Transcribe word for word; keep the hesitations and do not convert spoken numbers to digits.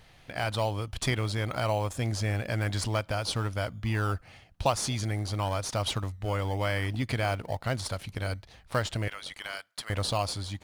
adds all the potatoes in, add all the things in, and then just let that sort of that beer plus seasonings and all that stuff sort of boil away. And you could add all kinds of stuff. You could add fresh tomatoes. You could add tomato sauces. You